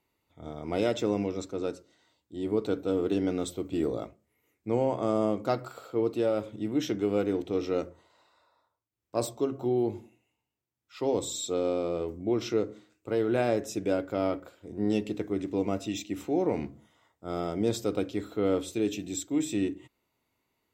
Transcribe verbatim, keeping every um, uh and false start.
маячило, можно сказать, и вот это время наступило. Но, как вот я и выше говорил тоже, поскольку ШОС больше проявляет себя как некий такой дипломатический форум, место таких встреч и дискуссий,